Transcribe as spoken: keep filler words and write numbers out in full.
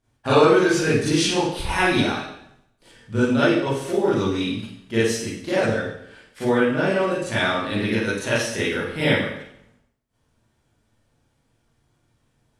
However, there's an additional caveat. The night before the league gets together for a night on the town and to get the test taker hammered.